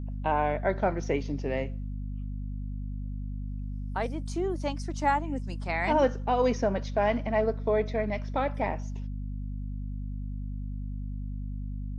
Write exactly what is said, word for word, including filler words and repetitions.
our, our conversation today. I did too. Thanks for chatting with me, Karen. Oh, it's always so much fun, and I look forward to our next podcast.